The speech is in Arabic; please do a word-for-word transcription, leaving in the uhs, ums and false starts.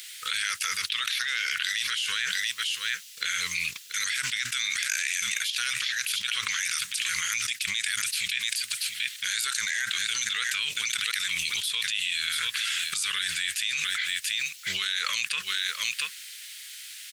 قدرت لك حاجه غريبه شويه غريبه شويه انا بحب جدا يعني اشتغل في حاجات في البيت واجمع عدد. يعني عندي كميه عدد في البيت عدد في البيت يعني عايزك انا قاعد قدامي دلوقتي اهو وانت بتكلمني قصادي زرايديتين زرايديتين وقمطه وقمطه